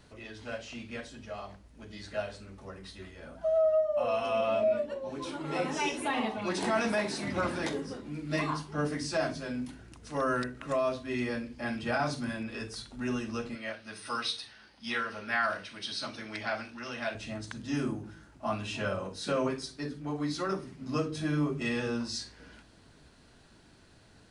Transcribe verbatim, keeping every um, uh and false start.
is that she gets a job with these guys in the recording studio, um, which makes, which kind of makes perfect makes perfect sense. And for Crosby and, and Jasmine, it's really looking at the first year of a marriage, which is something we haven't really had a chance to do on the show. So it's it's what we sort of look to is